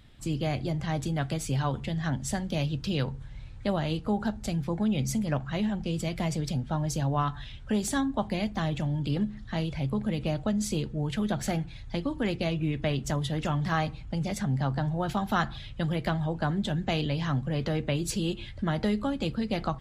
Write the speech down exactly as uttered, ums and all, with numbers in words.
自嘅印太戰略嘅時候進行新嘅協調。一位高級政府官員星期六喺向記者介紹情況嘅時候話，佢哋三國嘅一大重點係提高佢哋嘅軍事互操作性，提高佢哋嘅預備就緒狀態，並且尋求更好嘅方法，讓佢哋更好咁準備履行佢哋對彼此同埋對該地區嘅各